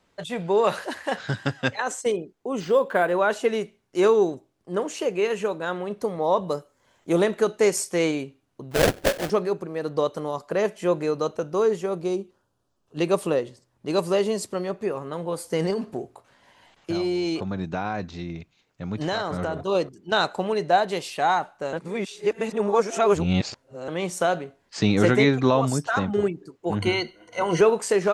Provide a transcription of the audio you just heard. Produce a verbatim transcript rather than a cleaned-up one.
De boa. É assim, o jogo, cara, eu acho ele. Eu não cheguei a jogar muito MOBA. Eu lembro que eu testei o Dota. Eu joguei o primeiro Dota no Warcraft, joguei o Dota dois, joguei League of Legends. League of Legends pra mim é o pior, não gostei nem um pouco. Não, E. comunidade é muito Não, fraco você no tá jogo. doido? Não, a comunidade é chata. Vixe, eu perdi o gosto de jogar o jogo Isso. também, sabe? Sim, eu Você tem joguei que LoL há muito gostar tempo. muito, Uhum. porque é um jogo que você joga.